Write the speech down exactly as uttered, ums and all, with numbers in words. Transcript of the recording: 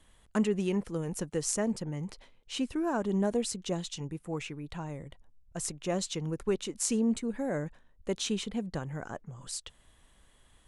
Under the influence of this sentiment, she threw out another suggestion before she retired, a suggestion with which it seemed to her that she should have done her utmost.